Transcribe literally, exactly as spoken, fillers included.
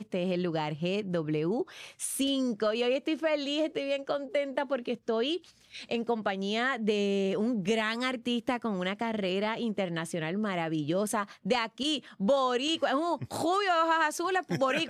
Este es el lugar G W cinco y hoy estoy feliz, estoy bien contenta porque estoy en compañía de un gran artista con una carrera internacional maravillosa de aquí, boricua, es un rubio de hojas azules, boricua.